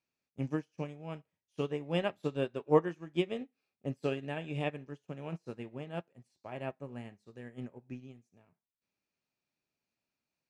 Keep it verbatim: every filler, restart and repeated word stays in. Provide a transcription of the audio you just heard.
in verse twenty-one. So they went up. So the, the orders were given. And so now you have in verse twenty-one. So they went up and spied out the land. So they're in obedience now.